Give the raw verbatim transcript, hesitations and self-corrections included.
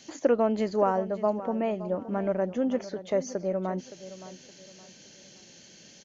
Il nostro Don Gesualdo va un po' meglio, ma non raggiunge il successo dei romanzi